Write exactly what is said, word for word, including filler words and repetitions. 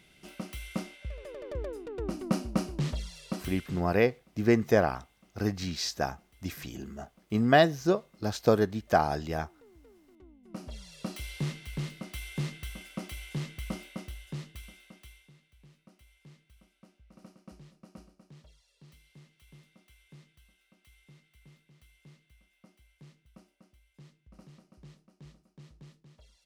Philippe Noiret diventerà regista di film. In mezzo la storia d'Italia.